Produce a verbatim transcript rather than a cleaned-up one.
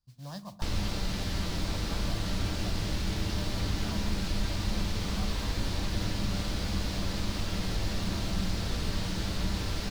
น้อยกว่าแปด